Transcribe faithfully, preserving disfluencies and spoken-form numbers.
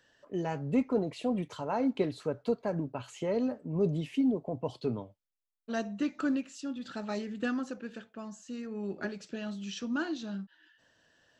La déconnexion du travail, qu'elle soit totale ou partielle, modifie nos comportements. La déconnexion du travail, évidemment, ça peut faire penser au, à l'expérience du chômage.